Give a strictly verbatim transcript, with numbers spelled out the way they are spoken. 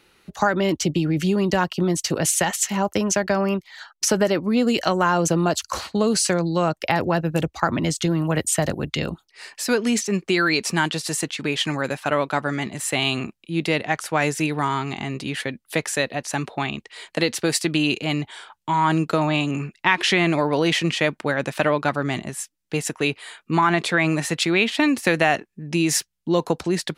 department to be reviewing documents to assess how things are going, so that it really allows a much closer look at whether the department is doing what it said it would do. So at least in theory, it's not just a situation where the federal government is saying you did X Y Z wrong and you should fix it at some point, that it's supposed to be an ongoing action or relationship where the federal government is basically monitoring the situation so that these local police